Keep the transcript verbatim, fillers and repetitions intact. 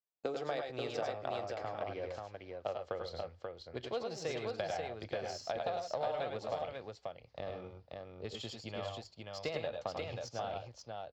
Those, Those are my opinions, my opinions on the comedy of, comedy of, of Frozen, of Frozen. Which, which wasn't to say it was bad, because I thought a lot of it was funny. A lot of it was funny, and and it's just you know stand up funny. It's not it's not